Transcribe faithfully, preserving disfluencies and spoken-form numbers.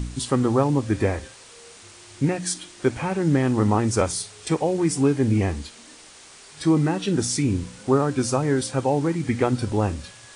from the realm of the dead. Next, the pattern man reminds us to always live in the end. To imagine the scene where our desires have already begun to blend.